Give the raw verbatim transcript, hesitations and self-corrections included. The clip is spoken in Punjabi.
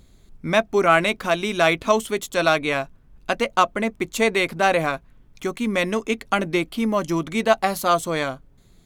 ਮੈਂ ਪੁਰਾਣੇ ਖ਼ਾਲੀ ਲਾਈਟਹਾਊਸ ਵਿੱਚ ਚਲਾ ਗਿਆ ਅਤੇ ਆਪਣੇ ਪਿੱਛੇ ਦੇਖਦਾ ਰਿਹਾ ਕਿਉਂਕਿ ਮੈਨੂੰ ਇੱਕ ਅਣਦੇਖੀ ਮੌਜੂਦਗੀ ਦਾ ਅਹਿਸਾਸ ਹੋਇਆ।